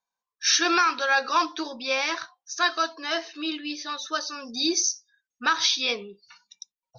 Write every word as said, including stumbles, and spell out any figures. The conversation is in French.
Chemin de la Grande Tourbière, cinquante-neuf mille huit cent soixante-dix Marchiennes